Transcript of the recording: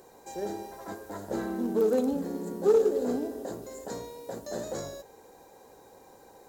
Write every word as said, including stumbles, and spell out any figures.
Было не, было не.